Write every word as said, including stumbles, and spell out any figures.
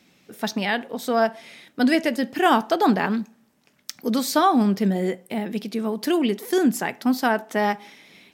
fascinerad. Och så, men då vet jag att vi pratade om den. Och då sa hon till mig, eh, vilket ju var otroligt fint sagt. Hon sa att eh,